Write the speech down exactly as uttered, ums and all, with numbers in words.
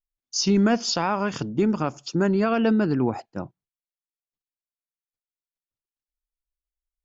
Sima tesɛa ixeddim ɣef ttmanya alamma d lweḥda.